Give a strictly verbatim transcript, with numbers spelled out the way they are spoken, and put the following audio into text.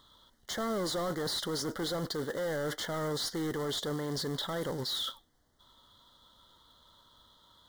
Charles August was the presumptive heir of Charles Theodore's domains and titles.